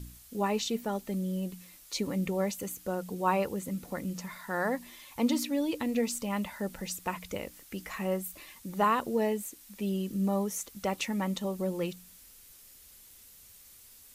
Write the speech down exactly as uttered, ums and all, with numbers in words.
why she felt the need to endorse this book, why it was important to her, and just really understand her perspective, because that was the most detrimental relation